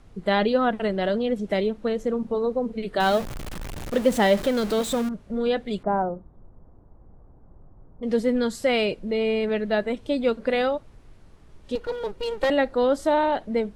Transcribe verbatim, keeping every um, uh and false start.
Universitarios, arrendar a universitarios puede ser un poco complicado porque sabes que no todos son muy aplicados. Entonces, no sé, de verdad es que yo creo que como pinta la cosa, de